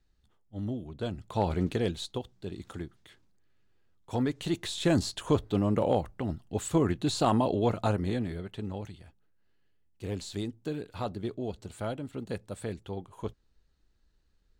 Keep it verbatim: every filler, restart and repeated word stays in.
och modern Karin Grällsdotter i Kluk. Kom i krigstjänst sjuttonhundraarton och följde samma år armén över till Norge. Grällsvinter hade vid återfärden från detta fälttåg